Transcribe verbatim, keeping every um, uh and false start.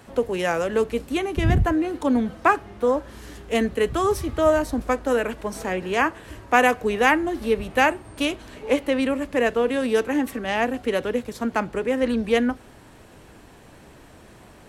autocuidado, lo que tiene que ver también con un pacto entre todos y todas, un pacto de responsabilidad para cuidarnos y evitar que este virus respiratorio y otras enfermedades respiratorias que son tan propias del invierno